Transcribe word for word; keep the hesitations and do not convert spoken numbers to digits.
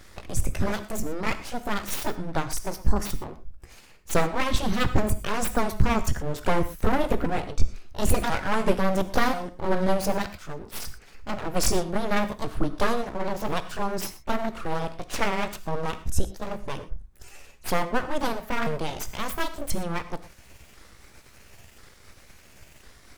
is to collect as much of that soot dust as possible. So what actually happens as those particles go through the grid is that they're either going to gain or lose electrons. And obviously we know that if we gain or lose electrons, then we create a charge on that particular thing. So what we then find is, as they continue up the